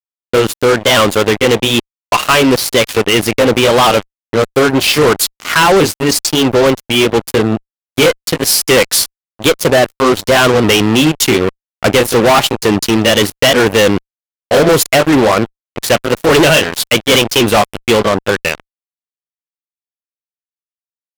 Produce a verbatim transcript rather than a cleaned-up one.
those third downs? Are they going to be behind the sticks, or is it going to be a lot of, you know, third and shorts? How is this team going to be able to get to the sticks, get to that first down when they need to against a Washington team that is better than almost everyone except for the 49ers at getting teams off the field on third down?